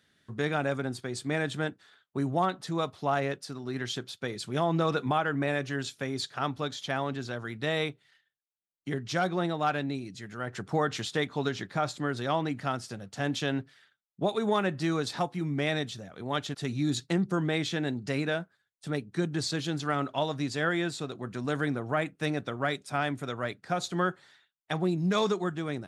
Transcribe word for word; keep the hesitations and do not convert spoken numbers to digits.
We're big on evidence-based management. We want to apply it to the leadership space. We all know that modern managers face complex challenges every day. You're juggling a lot of needs. Your direct reports, your stakeholders, your customers, they all need constant attention. What we want to do is help you manage that. We want you to use information and data to make good decisions around all of these areas so that we're delivering the right thing at the right time for the right customer. And we know that we're doing that.